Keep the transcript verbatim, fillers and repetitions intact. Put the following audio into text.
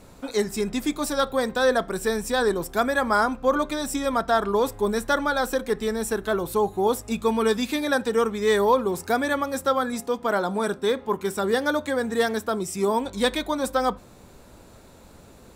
El científico se da cuenta de la presencia de los cameraman, por lo que decide matarlos con esta arma láser que tiene cerca a los ojos. Y como le dije en el anterior video, los cameraman estaban listos para la muerte porque sabían a lo que vendrían esta misión, ya que cuando están a